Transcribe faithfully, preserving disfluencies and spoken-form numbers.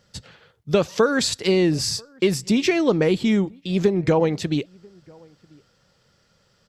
The first is, is D J LeMahieu even going to be